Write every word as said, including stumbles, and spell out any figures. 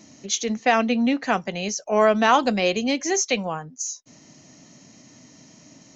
in founding new companies or amalgamating existing ones.